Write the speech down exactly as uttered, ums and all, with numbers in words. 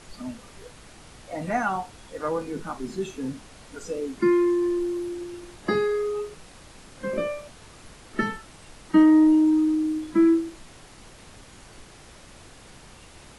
And now, if I want to do a composition, let's say,